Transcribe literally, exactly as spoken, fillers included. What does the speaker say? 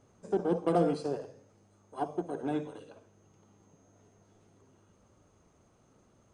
तो बहुत बड़ा विषय है, आपको पढ़ना ही पड़ेगा।